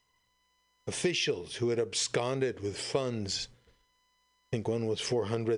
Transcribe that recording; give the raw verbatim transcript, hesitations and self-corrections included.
officials who had absconded with funds. I think one was four hundred